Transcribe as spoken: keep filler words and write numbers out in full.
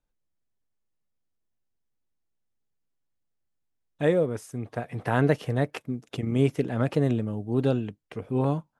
ايوه، بس انت انت عندك هناك كمية الاماكن اللي موجودة اللي بتروحوها